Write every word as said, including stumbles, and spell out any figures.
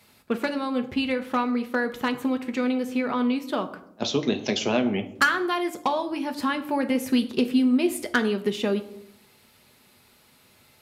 But for the moment, Peter from Refurbed, thanks so much for joining us here on Newstalk. Absolutely. Thanks for having me. And that is all we have time for this week. If you missed any of the show,